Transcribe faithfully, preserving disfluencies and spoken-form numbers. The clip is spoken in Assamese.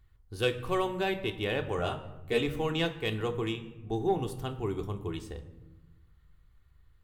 যক্ষৰঙ্গাই তেতিয়াৰে পৰা কেলিফৰ্ণিয়াক কেন্দ্ৰ কৰি বহু অনুষ্ঠান পৰিৱেশন কৰিছে।